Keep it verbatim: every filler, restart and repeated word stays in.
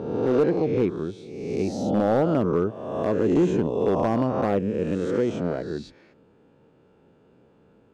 political papers a small number of additional Obama-Biden administration records